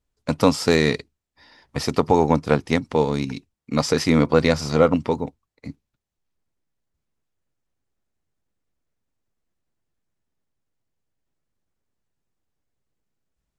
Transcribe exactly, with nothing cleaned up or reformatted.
Entonces me siento un poco contra el tiempo y no sé si me podrías asesorar un poco. Eh,